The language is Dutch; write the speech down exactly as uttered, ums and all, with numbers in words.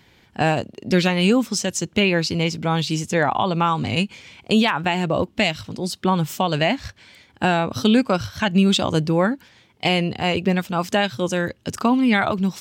Uh, er zijn heel veel Z Z P'ers in deze branche, die zitten er allemaal mee. En ja, wij hebben ook pech, want onze plannen vallen weg. Uh, gelukkig gaat nieuws altijd door. En uh, ik ben ervan overtuigd dat er het komende jaar ook nog